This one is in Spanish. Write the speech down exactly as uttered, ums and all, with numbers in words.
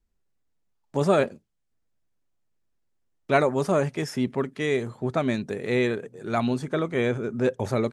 Vos sabés, claro, vos sabés que sí, porque justamente eh, la música lo que es, de- o sea, lo